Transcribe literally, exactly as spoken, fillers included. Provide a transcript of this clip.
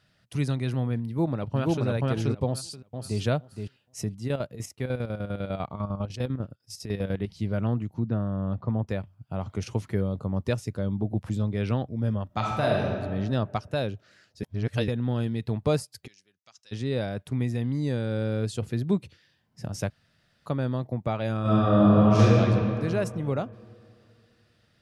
tous les engagements au même niveau. Moi, la première niveau, chose à laquelle je pense, pense déjà, c'est de dire est-ce que euh, un j'aime c'est euh, l'équivalent du coup d'un commentaire, alors que je trouve qu'un commentaire c'est quand même beaucoup plus engageant, ou même un partage. Vous imaginez un partage, c'est j'ai tellement aimé ton post que je vais le partager à tous mes amis euh, sur Facebook. C'est un sac quand même hein, comparé à un j'aime par exemple. Donc déjà à ce niveau-là,